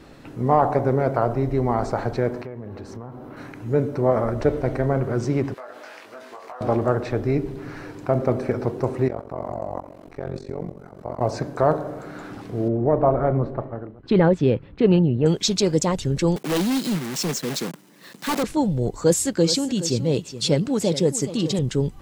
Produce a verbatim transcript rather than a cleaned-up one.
مع كدمات عديدة ومع سحجات كامل جسمها. البنت جتنا كمان بأذية برد، البنت معرضة لبرد شديد، تمتد فئة الطفل أعطى كالسيوم أعطى سكر ووضع الآن مستقر. 据了解，这名女婴是这个家庭中唯一一名幸存者，她的父母和四个兄弟姐妹全部在这次地震中